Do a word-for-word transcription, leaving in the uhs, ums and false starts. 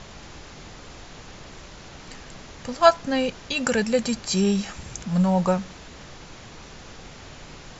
платные игры для детей много